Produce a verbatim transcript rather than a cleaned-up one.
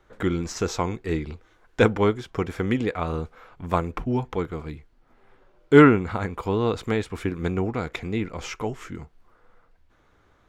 Gylden Sæson Ale, der brygges på det familieejede Vanpur Bryggeri. Øllen har en krydret smagsprofil med noter af kanel og skovfyr.